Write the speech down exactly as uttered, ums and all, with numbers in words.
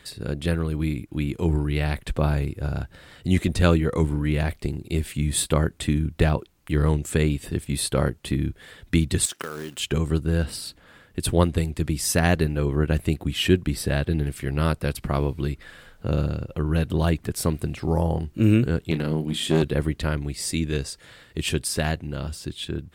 Uh, generally, we, we overreact by, uh, and you can tell you're overreacting if you start to doubt your own faith, if you start to be discouraged over this. It's one thing to be saddened over it. I think we should be saddened, and if you're not, that's probably uh, a red light that something's wrong. Mm-hmm. Uh, you know, we should, every time we see this, it should sadden us. It should